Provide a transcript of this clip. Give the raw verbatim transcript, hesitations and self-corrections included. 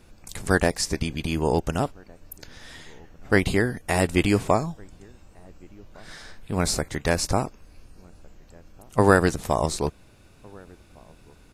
ConvertX to D V D will open up. Right here, add video file. You want to select your desktop or wherever the file is located.